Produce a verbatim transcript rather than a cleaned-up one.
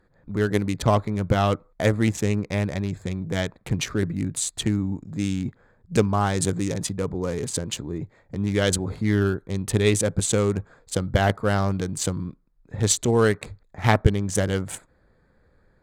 We're going to be talking about everything and anything that contributes to the demise of the N C double A, essentially. And you guys will hear in today's episode some background and some historic happenings that have